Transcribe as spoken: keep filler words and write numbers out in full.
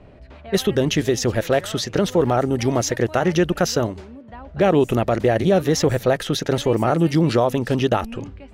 Estudante vê seu reflexo se transformar no de uma secretária de educação. Garoto na barbearia vê seu reflexo se transformar no de um jovem candidato.